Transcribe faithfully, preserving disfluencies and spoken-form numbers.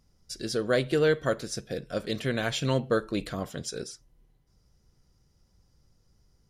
is a regular participant of international Berkeley conferences.